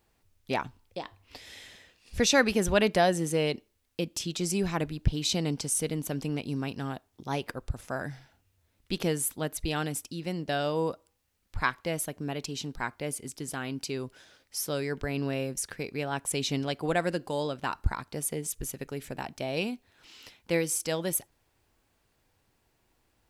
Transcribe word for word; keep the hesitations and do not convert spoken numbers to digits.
Yeah. Yeah. For sure, because what it does is it it teaches you how to be patient and to sit in something that you might not like or prefer. Because let's be honest, even though practice, like meditation practice, is designed to slow your brain waves, create relaxation, like whatever the goal of that practice is specifically for that day, there is still this